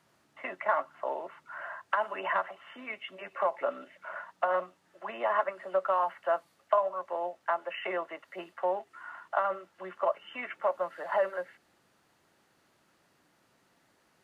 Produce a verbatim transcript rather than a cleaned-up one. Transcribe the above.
two councils, and we have huge new problems. Um, we are having to look after vulnerable and the shielded people. Um, we've got huge problems with homeless